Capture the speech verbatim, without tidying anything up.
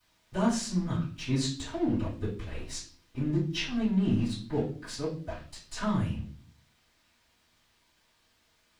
Thus much is told of the place in the Chinese books of that time.